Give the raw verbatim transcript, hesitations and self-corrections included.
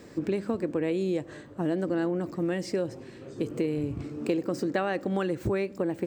Complejo que por ahí, hablando con algunos comercios, este, que les consultaba de cómo les fue con la fiesta